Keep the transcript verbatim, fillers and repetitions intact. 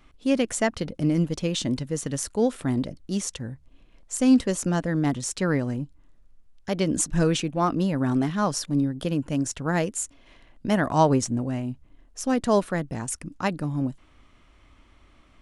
He had accepted an invitation to visit a school friend at Easter, saying to his mother magisterially, "I didn't suppose you'd want me around the house when you were getting things to rights. Men are always in the way, so I told Fred Bascom I'd go home with him."